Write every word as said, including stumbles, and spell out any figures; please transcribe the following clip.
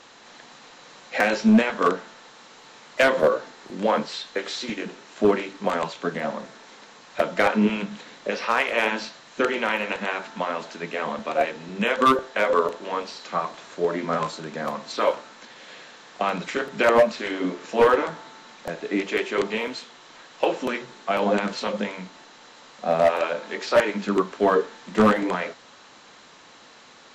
has never, ever once exceeded forty miles per gallon. I've gotten as high as thirty-nine and a half miles to the gallon, but I have never, ever once topped forty miles to the gallon. So, on the trip down to Florida at the H H O Games, hopefully I will have something uh, exciting to report during my